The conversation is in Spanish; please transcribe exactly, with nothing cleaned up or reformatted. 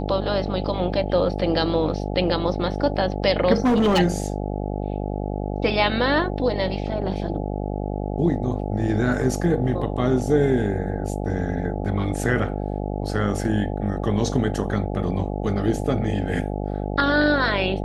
pueblo es muy común que todos tengamos tengamos mascotas, perros. ¿Qué pueblo es? Se llama Buenavista de la Salud. Uy, no, ni idea. Es que mi papá es de, este, de Mancera. O sea, sí, conozco Michoacán, pero no, Buenavista ni idea. Ah, es